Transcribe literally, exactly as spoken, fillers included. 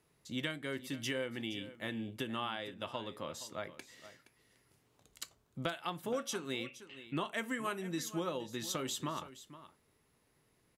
You don't go to Germany and deny the Holocaust. Like, but unfortunately, not everyone in this world is so smart.